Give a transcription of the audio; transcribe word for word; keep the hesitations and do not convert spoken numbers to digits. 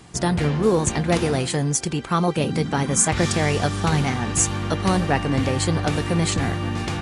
under rules and regulations to be promulgated by the Secretary of Finance, upon recommendation of the Commissioner.